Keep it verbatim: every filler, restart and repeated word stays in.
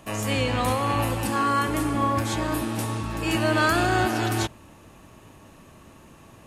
Seeing all the time in motion, even as a